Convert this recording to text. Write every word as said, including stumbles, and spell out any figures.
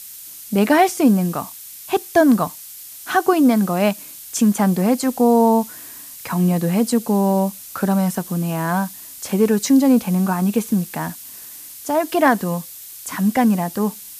내가 할 수 있는 거, 했던 거, 하고 있는 거에 칭찬도 해주고 격려도 해주고 그러면서 보내야 제대로 충전이 되는 거 아니겠습니까? 짧게라도 잠깐이라도